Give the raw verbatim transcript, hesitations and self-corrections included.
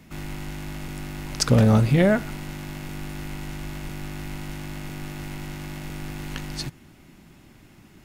What's going on here?